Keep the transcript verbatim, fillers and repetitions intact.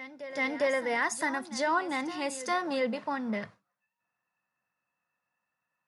Delaware, son of John and Hester Milby Ponder.